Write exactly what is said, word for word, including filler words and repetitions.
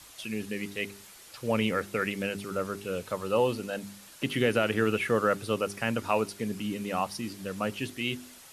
afternoons maybe take twenty or thirty minutes or whatever to cover those, and then get you guys out of here with a shorter episode. That's kind of how it's going to be in the off season. There might just be